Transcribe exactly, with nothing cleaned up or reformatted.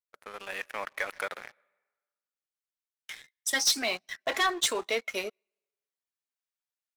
तो लाइफ में और क्या कर रहे हैं। सच में पता हम छोटे थे